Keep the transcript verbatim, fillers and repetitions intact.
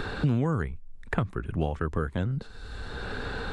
Don't worry, comforted Walter Perkins.